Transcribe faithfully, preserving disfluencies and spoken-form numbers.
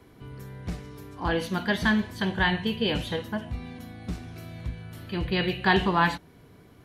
और इस मकर संक्रांति के अवसर पर, क्योंकि अभी कल्पवास